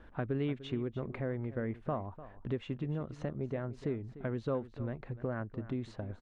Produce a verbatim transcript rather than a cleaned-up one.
I believed she would not carry me very far, but if she did not set me down soon, I resolved to make her glad to do so.